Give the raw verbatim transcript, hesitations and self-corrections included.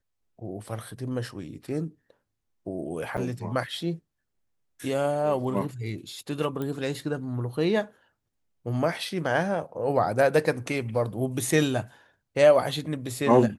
وفرختين مشويتين، وحلة اوبا. المحشي. يا اوبا. ورغيف عيش، تضرب رغيف العيش كده بالملوخية والمحشي معاها، اوعى. ده ده كان كيف برضه، والبسلة. يا وحشتني اوبا. البسلة.